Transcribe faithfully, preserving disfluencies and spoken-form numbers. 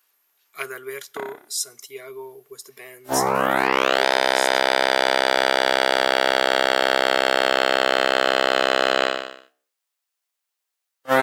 Adalberto, Santiago was the band's